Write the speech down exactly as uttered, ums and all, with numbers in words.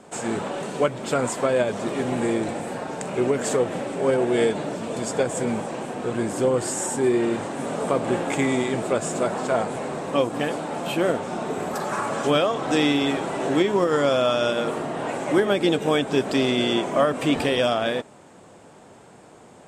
What transpired in the, the workshop where we're discussing the resource uh, public key infrastructure. Okay, sure. Well, the we were uh, we were making a point that the R P K I